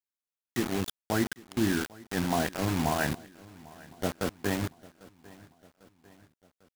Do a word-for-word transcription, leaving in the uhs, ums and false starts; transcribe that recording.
It was quite clear in my own mind that the thing